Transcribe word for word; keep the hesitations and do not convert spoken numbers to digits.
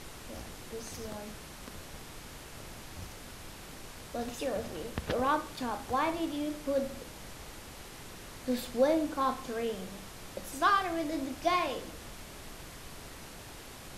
Yeah, this one. Like seriously, Rob Chop, why did you put the swing cop train? It's not even in the game.